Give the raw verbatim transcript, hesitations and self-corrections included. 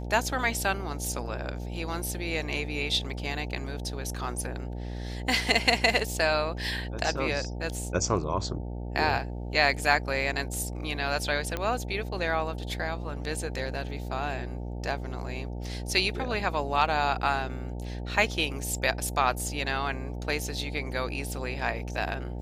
That's where my son wants to live. He wants to be an aviation mechanic and move to Wisconsin. So that that'd sounds, be a, that's that sounds awesome. Yeah, yeah, exactly. And it's, you know, that's why I said, well, it's beautiful there. I'll love to travel and visit there. That'd be fun. Definitely. So you probably yeah. have a lot of um, hiking sp- spots, you know, and places you can go easily hike then.